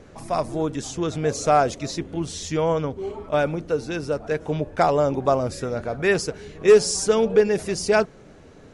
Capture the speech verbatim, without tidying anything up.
a favor de suas mensagens, que se posicionam é, muitas vezes até como calango balançando a cabeça, esses são beneficiados.